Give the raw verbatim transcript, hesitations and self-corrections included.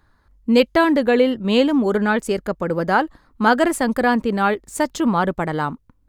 நெட்டாண்டுகளில் மேலும் ஒரு நாள் சேர்க்கப்படுவதால் மகர சங்கராந்தி நாள் சற்று மாறுபடலாம்.